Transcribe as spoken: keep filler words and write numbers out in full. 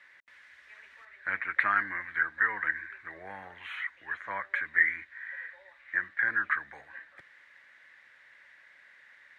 At the time of their building, the walls were thought to be impenetrable.